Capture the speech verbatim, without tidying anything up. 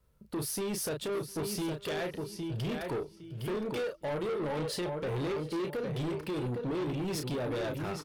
तुस्सी सचो पुस्सी कैट गीत को फिल्म के ऑडियो लॉन्च से पहले एकल गीत के रूप में रिलीज किया गया था।